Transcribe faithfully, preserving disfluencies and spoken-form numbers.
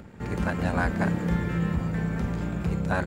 kita nyalakan, kita